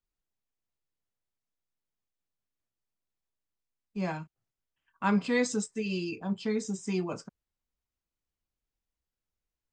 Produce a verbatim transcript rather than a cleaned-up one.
Yeah. I'm curious to see I'm curious to see what's